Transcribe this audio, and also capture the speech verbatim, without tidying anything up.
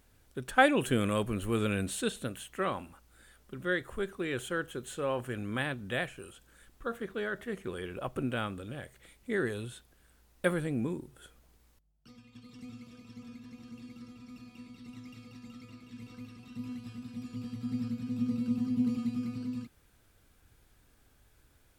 The title tune opens with an insistent strum, but very quickly asserts itself in mad dashes, perfectly articulated up and down the neck. Here is Everything Moves.